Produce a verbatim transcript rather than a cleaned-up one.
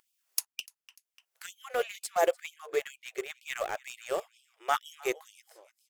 Kawuono liet mar piny obedo digri piero abiriyo ma onge koth.